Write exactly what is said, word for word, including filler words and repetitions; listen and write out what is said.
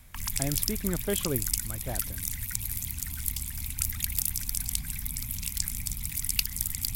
I am speaking officially, my captain.